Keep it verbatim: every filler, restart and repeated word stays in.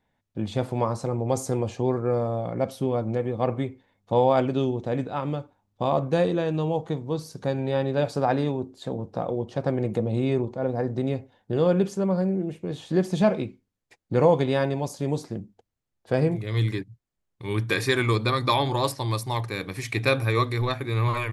اللي شافه مع مثلا ممثل مشهور آه، لابسه أجنبي غربي، فهو قلده تقليد أعمى، فأدى إلى إنه موقف بص كان يعني لا يحسد عليه، واتش- وات- واتشتم من الجماهير واتقلبت عليه الدنيا، لأن هو اللبس ده ما كان مش مش لبس شرقي لراجل يعني مصري مسلم، فاهم؟ جميل جدا. والتأثير اللي قدامك ده عمره اصلا ما يصنعه كتاب، مفيش كتاب هيوجه واحد ان هو